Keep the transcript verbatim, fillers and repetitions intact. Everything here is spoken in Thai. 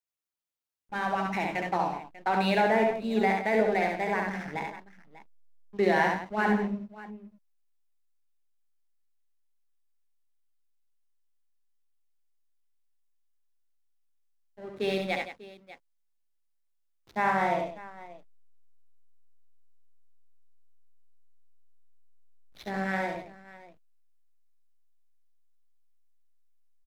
มาวางแผนกันต่อตอนนี้เราได้ที่และได้โรงแรมได้ร้านอาหารและเหลือวันวันโอเคเนี่ยใช่ใช่ใช่